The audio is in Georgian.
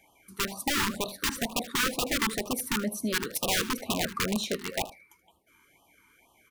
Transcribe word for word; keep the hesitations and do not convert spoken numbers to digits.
დასმა ამხელა საქართველოსა და რუსეთის სამეცნიერო წრეების თანადგომის შედეგად.